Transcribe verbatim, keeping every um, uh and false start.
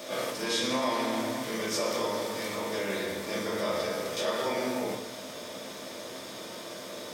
Deci nu am învățat-o din copilărie, din păcate. Și acum